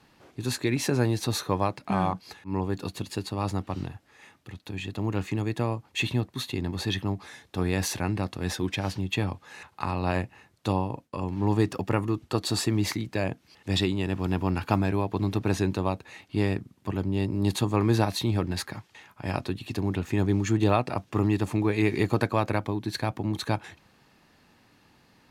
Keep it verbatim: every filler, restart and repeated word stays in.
Je to skvělý se za něco schovat a hmm. mluvit od srdce, co vás napadne. Protože tomu delfínovi to všichni odpustí, nebo si řeknou, to je sranda, to je součást něčeho. Ale to uh, mluvit opravdu to, co si myslíte veřejně nebo, nebo na kameru a potom to prezentovat, je podle mě něco velmi vzácného dneska. A já to díky tomu delfínovi můžu dělat a pro mě to funguje i jako taková terapeutická pomůcka.